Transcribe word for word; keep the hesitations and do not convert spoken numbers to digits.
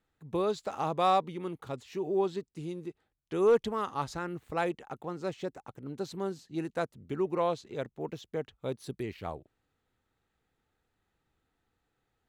بٲژ تہٕ احباب یِمن خدشہٕ اوس زِ تِہنٛدۍ ٹٲٹھۍ ما آسہن فلائٹ اکۄنزہ شیتھ اکنمتھَ منٛز ییٚلہِ تتھ بلیو گراس ایئر پورٹَس پٮ۪ٹھ حٲدثہٕ پیش آو۔